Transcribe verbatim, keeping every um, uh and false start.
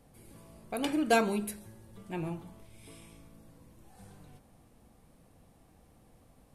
Para não grudar muito na mão.